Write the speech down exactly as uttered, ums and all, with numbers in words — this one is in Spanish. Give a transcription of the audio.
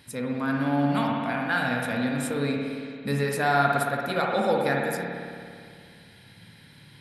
ser humano no, para nada, o sea, yo no soy desde esa perspectiva. Ojo, que antes